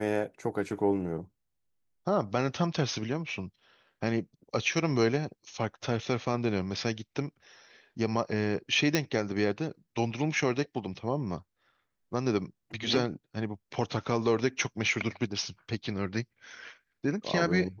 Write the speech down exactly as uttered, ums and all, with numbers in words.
çok açık olmuyorum. Ha, ben de tam tersi biliyor musun? Hani açıyorum böyle farklı tarifler falan deniyorum. Mesela gittim ya ma- e, şey denk geldi bir yerde. Dondurulmuş ördek buldum, tamam mı? Lan dedim bir Hı hı. güzel, hani bu portakallı ördek çok meşhurdur bilirsin, Pekin ördeği. Dedim ki ya Abi bir